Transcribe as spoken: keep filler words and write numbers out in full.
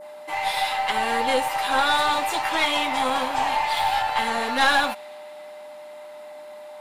and it's come to claim her, and I've